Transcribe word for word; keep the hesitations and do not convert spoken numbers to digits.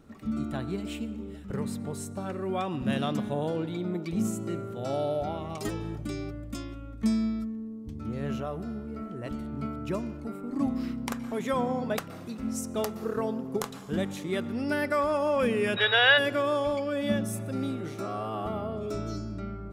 I ta jesień rozpostarła melancholii mglisty woal. Nie żałuję letnich dzionków, róż, poziomek i skowronków, lecz jednego, jedynego jest mi żal.